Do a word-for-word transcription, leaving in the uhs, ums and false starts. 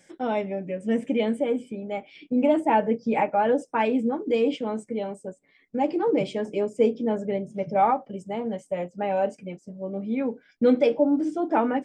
Ai, meu Deus, mas criança é assim, né? Engraçado que agora os pais não deixam as crianças. Não é que não deixam, eu, eu sei que nas grandes metrópoles, né, nas cidades maiores, que nem você falou no Rio, não tem como você soltar uma